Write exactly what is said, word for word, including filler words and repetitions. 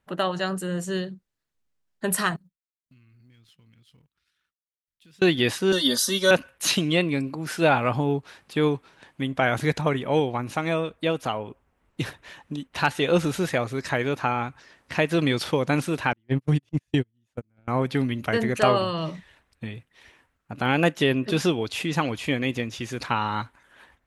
不到，这样真的是很惨。嗯，没有错，没有错，就是也是也是一个经验跟故事啊，然后就明白了这个道理哦。晚上要要找你，他写二十四小时开着它，开着没有错，但是它里面不一定是有医生的，然后就明白这真个道理。的，对啊，当然那间就是我去上我去的那间，其实它